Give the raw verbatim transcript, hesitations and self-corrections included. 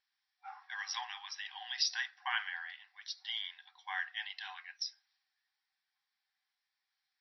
Arizona was the only state primary in which Dean acquired any delegates.